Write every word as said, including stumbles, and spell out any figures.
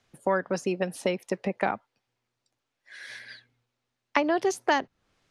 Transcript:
before it was even safe to pick up. I noticed that